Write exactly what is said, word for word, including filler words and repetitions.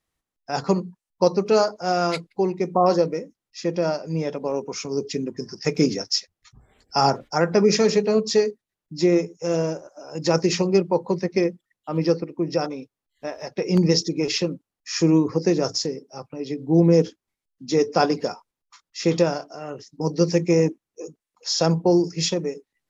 এখন কতটা কোলকে পাওয়া যাবে সেটা নিয়ে একটা বড় প্রশ্নবোধক চিহ্ন কিন্তু থেকেই যাচ্ছে। আর আরেকটা বিষয় সেটা হচ্ছে যে জাতিসংঘের পক্ষ থেকে আমি যতটুকু জানি একটা ইনভেস্টিগেশন শুরু হতে যাচ্ছে। আপনার যে গুমের যে তালিকা সেটা মধ্য থেকে স্যাম্পল হিসেবে